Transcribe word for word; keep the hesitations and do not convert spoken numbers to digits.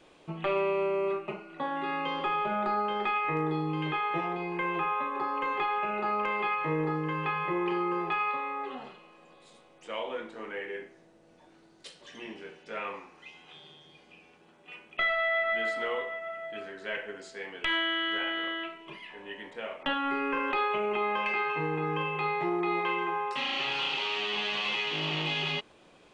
It's all intonated, which means that um, this note is exactly the same as that note, and you can tell.